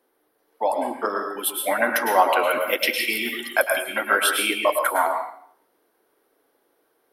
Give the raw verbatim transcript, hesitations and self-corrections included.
Rottenberg was born in Toronto and educated at the University of Toronto.